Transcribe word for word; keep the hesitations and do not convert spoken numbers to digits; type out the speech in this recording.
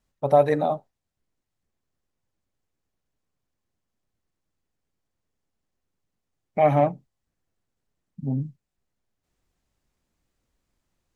बता देना। हाँ हाँ। हम्म,